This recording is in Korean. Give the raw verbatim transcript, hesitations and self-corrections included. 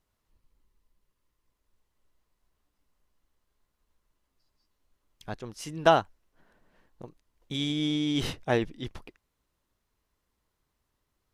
아, 좀 진다. 그럼 이, 아이, 이 포켓,